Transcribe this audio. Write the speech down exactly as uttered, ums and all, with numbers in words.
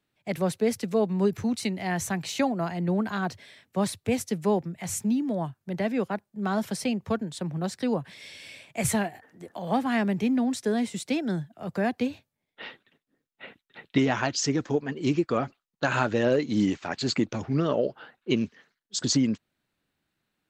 At vores bedste våben mod Putin er sanktioner af nogen art. Vores bedste våben er snigmord, men der er vi jo ret meget for sent på den, som hun også skriver. Altså, overvejer man det nogen steder i systemet at gøre det? Det er jeg helt sikker på, at man ikke gør. Der har været i faktisk et par hundrede år en, skal sige, en